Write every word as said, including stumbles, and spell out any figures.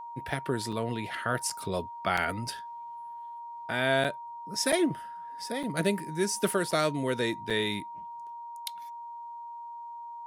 Pepper's Lonely Hearts Club Band. Uh, the same, same. I think this is the first album where they they